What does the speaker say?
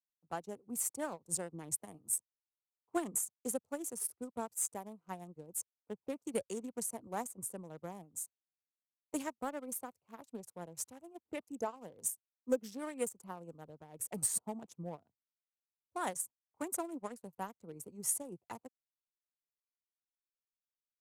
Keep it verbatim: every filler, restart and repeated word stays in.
a budget, we still deserve nice things. Quince is a place to scoop up stunning high-end goods for fifty to eighty percent less than similar brands. They have buttery soft cashmere sweaters starting at fifty dollars, luxurious Italian leather bags, and so much more. Plus, Quince only works with factories that use safe, ethical